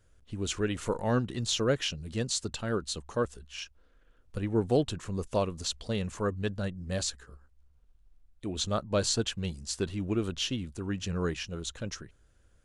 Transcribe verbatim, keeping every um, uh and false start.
He was ready for armed insurrection against the tyrants of Carthage, but he revolted from the thought of this plan for a midnight massacre. It was not by such means that he would have achieved the regeneration of his country.